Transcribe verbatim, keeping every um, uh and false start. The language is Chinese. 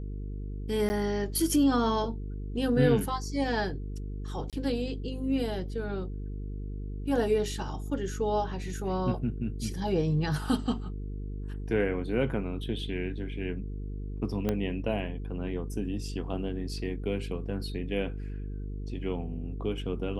呃，最近哦，你有没有嗯，发现好听的音音乐就越来越少，或者说还是说其他原因啊？对，我觉得可能确实就是不同的年代可能有自己喜欢的那些歌手，但随着这种歌手的